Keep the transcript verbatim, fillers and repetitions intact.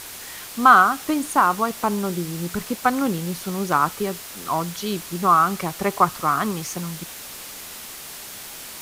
Ma pensavo ai pannolini, perché i pannolini sono usati a oggi fino anche a tre quattro anni se non di